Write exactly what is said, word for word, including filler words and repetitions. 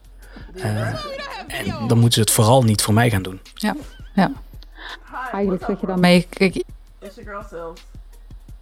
Uh, en dan moeten ze het vooral niet voor mij gaan doen. Ja, ja. Eigenlijk zeg je daarmee... Kijk,